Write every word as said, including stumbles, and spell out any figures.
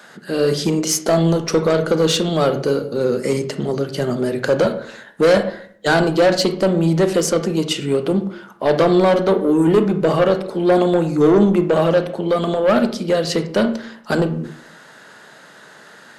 Ee, Hindistanlı çok arkadaşım vardı e, eğitim alırken Amerika'da ve yani gerçekten mide fesatı geçiriyordum. Adamlarda öyle bir baharat kullanımı, yoğun bir baharat kullanımı var ki gerçekten hani